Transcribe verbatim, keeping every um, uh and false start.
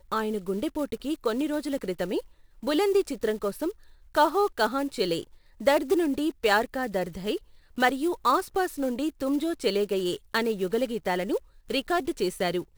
ఆయన గుండెపోటుకి కొన్ని రోజుల క్రితమే బులంది చిత్రం కోసం కహో కహాన్ చలే, దర్ద్ నుండి ప్యార్ కా దర్ద్ హై మరియు ఆస్ పాస్ నుండి తుమ్ జో చలే గయే అనే యుగళగీతాలను రికార్డు చేశారు.